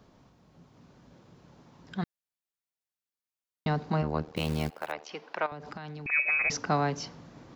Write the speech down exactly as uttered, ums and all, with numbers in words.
Она от моего пения коротит проводка, не буду рисковать.